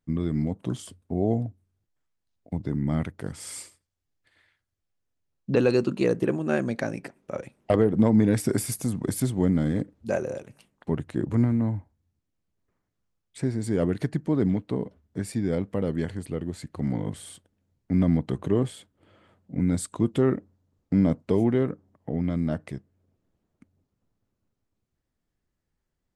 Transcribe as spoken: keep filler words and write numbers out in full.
Uno de motos o, o de marcas. De lo que tú quieras, tiremos una de mecánica, pa' ver. A ver, no, mira, esta este, este es, esta es buena, ¿eh? Dale, dale. Porque, bueno, no. Sí, sí, sí. A ver, ¿qué tipo de moto es ideal para viajes largos y cómodos? ¿Una motocross, una scooter, una tourer o una naked?